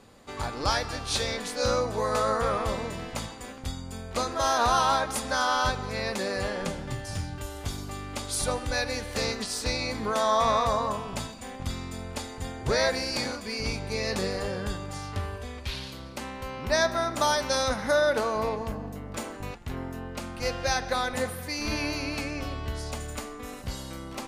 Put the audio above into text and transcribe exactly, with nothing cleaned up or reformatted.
I'd like to change the world, but my heart's not in it. So many things seem wrong. Where do you begin it? Never mind the hurdle. Get back on your feet.